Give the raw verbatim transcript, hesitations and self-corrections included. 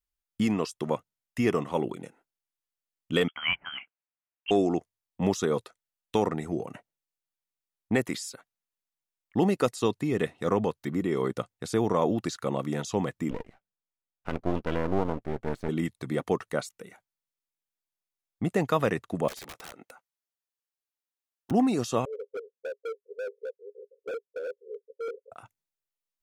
Innostuva, tiedonhaluinen. Lempi. Oulu, museot, tornihuone. Netissä. Lumi katsoo tiede- ja robottivideoita ja seuraa uutiskanavien sometilejä. Hän kuuntelee luonnontieteeseen liittyviä podcasteja. Miten kaverit kuvasivat häntä? Lumi osaa...